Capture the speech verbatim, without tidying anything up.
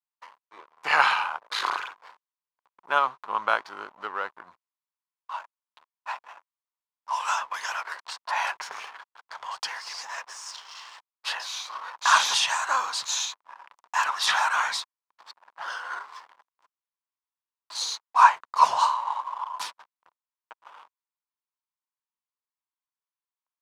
No, going back to the, the record. What? Hey, man. Hold on, we gotta dance. Come on, Derek, give me that. Shit. Out of the shadows. Out of the shadows. White Claw.